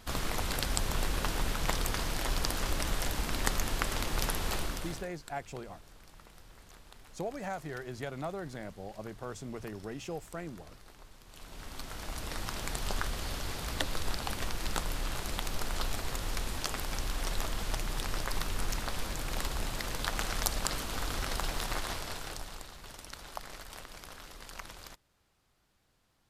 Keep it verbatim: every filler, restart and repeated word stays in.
These days actually aren't. So what we have here is yet another example of a person with a racial framework